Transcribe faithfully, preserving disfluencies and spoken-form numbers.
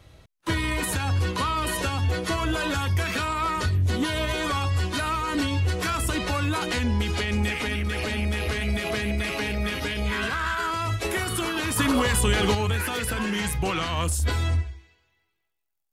Pizza, pasta, ponla en la caja. Llévala a mi casa y ponla en mi pene, pene, pene, pene, pene, pene, pene. Ya, queso de sin hueso y algo de salsa en mis bolas.